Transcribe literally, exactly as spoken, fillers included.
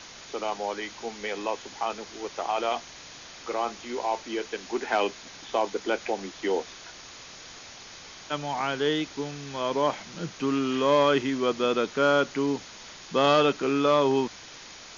Assalamu alaikum. May Allah subhanahu wa ta'ala grant you afiyat and good health. Saab, the platform is yours. Assalamu alaikum wa rahmatullahi wa barakatuh. Barakallahu